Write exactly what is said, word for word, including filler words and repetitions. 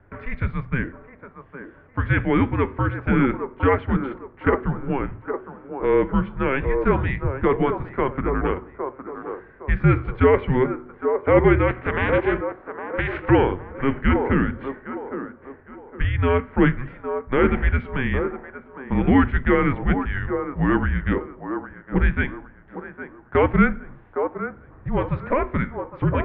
teaches us there. For example, I open up first to Joshua chapter one, uh, verse nine. You tell me God wants us confident or not. He says to Joshua, have I not commanded you? Be strong and of good courage. Be not frightened, neither be dismayed, for the Lord your God is with you wherever you go. What do you think? Confident? He wants us confident. Certainly